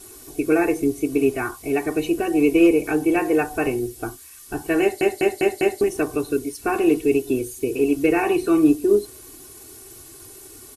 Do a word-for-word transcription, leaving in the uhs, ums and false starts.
particolare sensibilità e la capacità di vedere al di là dell'apparenza. Attraverso esse saprò soddisfare le tue richieste e liberare i sogni chiusi